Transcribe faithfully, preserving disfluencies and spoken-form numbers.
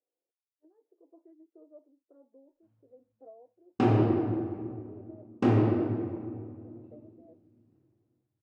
Plástico, porque existem os outros produtos que vêm próprios, que não tem esse